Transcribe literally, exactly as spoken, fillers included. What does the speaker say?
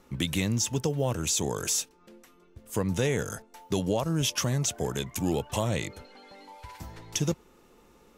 begins with a water source. From there, the water is transported through a pipe to the